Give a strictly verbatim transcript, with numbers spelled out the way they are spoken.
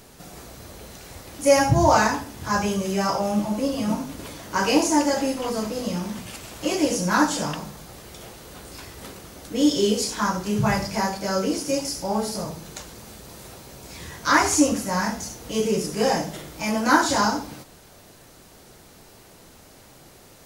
Therefore, having your own opinion against other people's opinion, it is natural. We each have different characteristics also. I think that it is good and natural